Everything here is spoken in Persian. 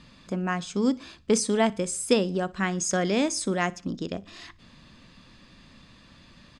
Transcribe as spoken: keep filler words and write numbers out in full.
مشهود به صورت سه یا پنج ساله صورت میگیره.